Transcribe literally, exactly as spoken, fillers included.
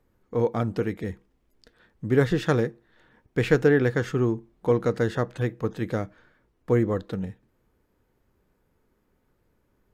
ও আন্তরিকে। বিরাশি সালে পেশাদারি লেখা শুরু কলকাতায় সাপ্তাহিক পত্রিকা পরিবর্তনে।